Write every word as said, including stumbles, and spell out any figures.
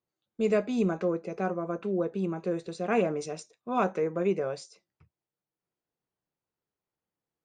Mida piimatootjad arvavad uue piimatööstuse rajamisest, vaata juba videost.